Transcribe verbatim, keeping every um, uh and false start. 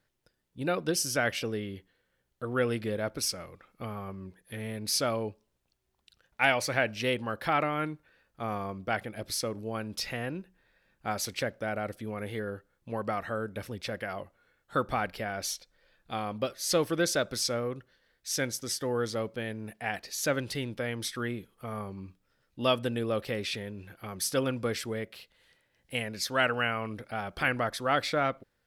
you know, this is actually a really good episode. Um, and so I also had Jade Marcotte on um, back in episode one ten. Uh, so check that out if you want to hear more about her. Definitely check out her podcast. Um, but so for this episode, since the store is open at seventeen Thames Street, um, love the new location. Um, still in Bushwick, and it's right around uh, Pine Box Rock Shop.